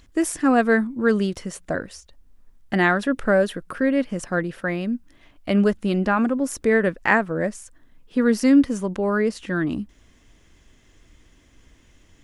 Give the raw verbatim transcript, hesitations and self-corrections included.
This, however, relieved his thirst. An hour's repose recruited his hardy frame, and with the indomitable spirit of avarice, he resumed his laborious journey.